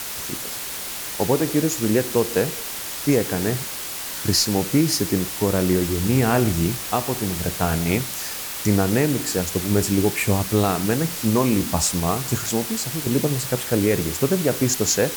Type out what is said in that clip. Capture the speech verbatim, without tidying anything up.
Οπότε ο κύριος Βιλιέ τότε τι έκανε? Χρησιμοποίησε την κοραλιογενή άλγη από την Βρετάνη, την ανέμειξε, ας το πούμε έτσι λίγο πιο απλά, με ένα κοινό λίπασμα και χρησιμοποίησε αυτό το λίπασμα σε κάποιες καλλιέργειες. Τότε διαπίστωσε